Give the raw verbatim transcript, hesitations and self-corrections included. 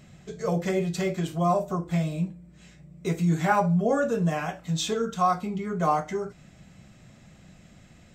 okay to take as well for pain. If you have more than that, consider talking to your doctor.